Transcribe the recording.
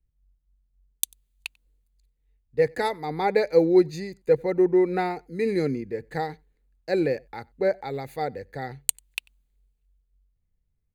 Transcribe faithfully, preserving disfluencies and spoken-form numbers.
Ɖeka mama ɖe ewo dzi teƒeɖoɖo na miliɔni ɖeka ele akpe alafa ɖeka.